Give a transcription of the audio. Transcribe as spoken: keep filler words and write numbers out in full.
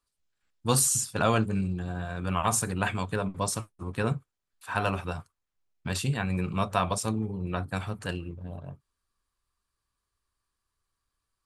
بص، في الاول بن آه، بنعصج اللحمه وكده ببصل وكده في حله لوحدها. ماشي، يعني نقطع بصل وبعد كده نحط ال...